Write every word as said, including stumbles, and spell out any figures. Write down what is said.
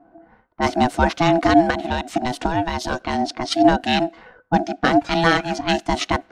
Da ich mir vorstellen kann, manche Leute finden das toll, weil sie auch gerne ins Casino gehen. Und die Bankanlage ist eigentlich das Stadt